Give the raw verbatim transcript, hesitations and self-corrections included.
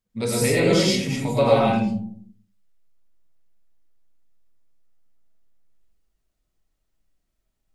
بس هي مش مش مفضلة عندي.